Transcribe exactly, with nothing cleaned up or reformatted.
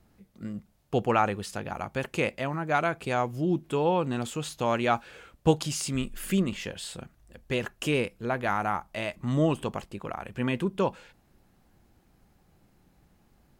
mh, popolare questa gara, perché è una gara che ha avuto nella sua storia pochissimi finishers, perché la gara è molto particolare. Prima di tutto